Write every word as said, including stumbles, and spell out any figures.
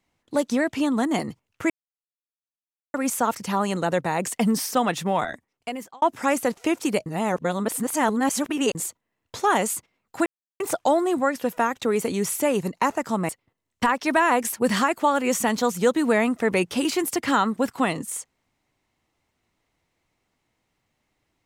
like European linen, pretty soft Italian leather bags, and so much more. And is all priced at fifty to Plus, Quince only works with factories that use safe and ethical manufacturing. Pack your bags with high-quality essentials you'll be wearing for vacations to come with Quince.